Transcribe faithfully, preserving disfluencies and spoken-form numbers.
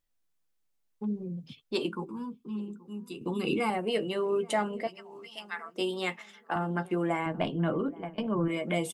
Ừm, chị cũng ừm, chị cũng nghĩ là ví dụ như trong các cái buổi hẹn hò đầu tiên nha, ờ, mặc dù là bạn nữ là cái người đề